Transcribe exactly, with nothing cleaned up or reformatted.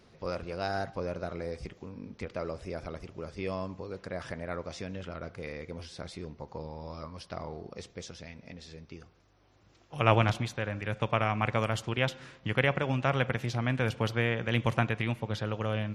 poder llegar, poder darle circun, cierta velocidad a la circulación, poder crear, generar ocasiones. La verdad que, que hemos ha sido un poco, hemos estado espesos en, en ese sentido. Hola, buenas, míster. En directo para Marcador Asturias. Yo quería preguntarle precisamente, después de, del importante triunfo que se logró en,